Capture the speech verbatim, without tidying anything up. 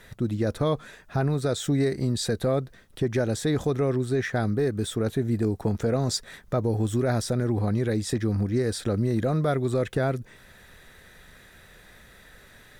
دودیگت‌ها هنوز از سوی این ستاد که جلسه خود را روز شنبه به صورت ویدئو کنفرانس و با حضور حسن روحانی رئیس جمهوری اسلامی ایران برگزار کرد،